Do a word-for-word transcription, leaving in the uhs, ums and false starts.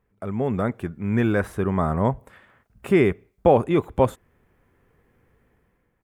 al mondo, anche nell'essere umano, che po- io posso